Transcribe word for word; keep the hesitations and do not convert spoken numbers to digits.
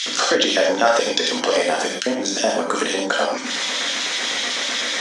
Freddy had nothing to complain of, it brings them a good income.